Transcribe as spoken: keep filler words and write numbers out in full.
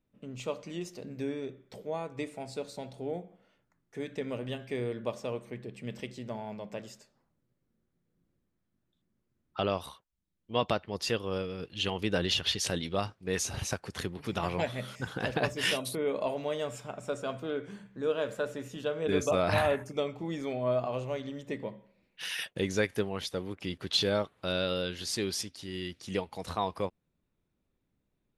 Une shortlist de trois défenseurs centraux que tu aimerais bien que le Barça recrute. Tu mettrais qui dans, dans ta liste? Alors, moi, pas te mentir, euh, j'ai envie d'aller chercher Saliba, mais ça, ça coûterait beaucoup d'argent. Ouais, ça, je pense que c'est un peu hors moyen. Ça, ça, c'est un peu le rêve. Ça, c'est si jamais le C'est ça. Barça, tout d'un coup, ils ont euh, argent illimité, quoi. Exactement, je t'avoue qu'il coûte cher. Euh, je sais aussi qu'il est, qu'il est en contrat encore